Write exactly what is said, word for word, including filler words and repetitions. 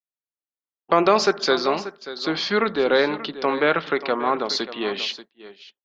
Pendant cette saison, ce furent des reines qui tombèrent fréquemment dans ce piège.